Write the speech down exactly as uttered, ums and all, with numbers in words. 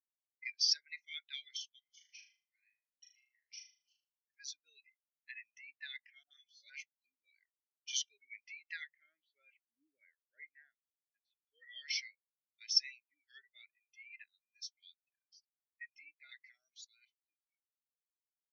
Get a seventy-five dollars sponsorship for visibility at Indeed.com slash Blue Wire. Just go to Indeed.com slash Blue Wire right now and support our show by saying you heard about Indeed on this podcast. Indeed.com slash Blue Wire.